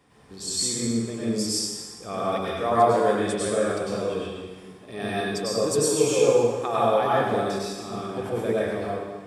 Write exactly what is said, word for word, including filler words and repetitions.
Disputing things uh, like browser images right on television. And so this will show how I've done it. Um, hopefully that can help.